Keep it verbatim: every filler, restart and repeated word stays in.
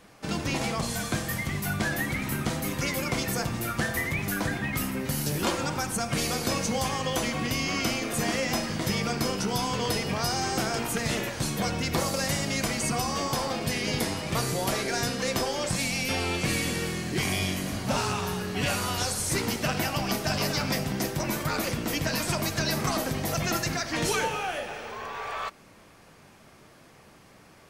Viva il congiuolo di pinze, viva il congiuolo di panze, quanti problemi risolti, ma poi grande così. Italia, sì, Italia no, Italia di a me, c'è comprare, Italia sopra, Italia pronta, la terra dei cacchi, uè!